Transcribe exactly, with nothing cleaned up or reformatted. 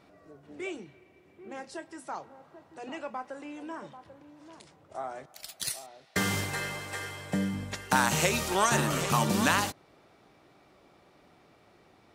B, man, check this out. The nigga about to leave now. Alright. I hate running. I'm not